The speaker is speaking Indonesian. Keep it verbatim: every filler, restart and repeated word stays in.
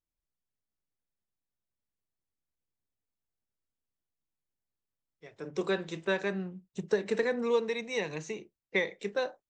Ya tentu kan kita kan kita kita kan duluan dari dia nggak sih? Kayak kita